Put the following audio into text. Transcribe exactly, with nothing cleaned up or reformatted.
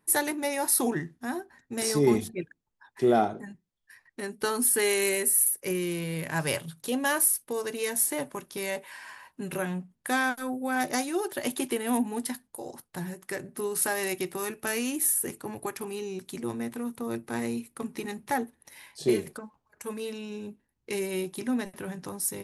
sales medio azul, ¿ah? Medio Sí, congelado. claro. Entonces, eh, a ver, ¿qué más podría ser? Porque Rancagua, hay otra, es que tenemos muchas costas. que Tú sabes de que todo el país es como cuatro mil kilómetros, todo el país continental, es Sí, como cuatro mil eh, kilómetros. Entonces,